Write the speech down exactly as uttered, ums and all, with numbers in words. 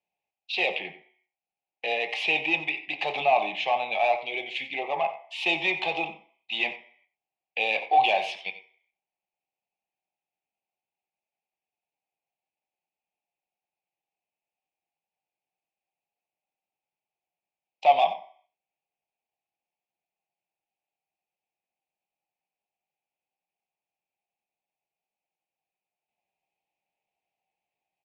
şey yapayım. Ee, sevdiğim bir, bir kadını alayım. Şu an hani hayatımda öyle bir figür yok ama sevdiğim kadın diyeyim. Ee, o gelsin benim. Tamam.